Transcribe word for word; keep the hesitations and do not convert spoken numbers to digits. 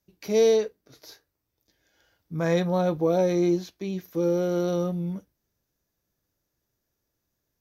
kept. May my ways be firm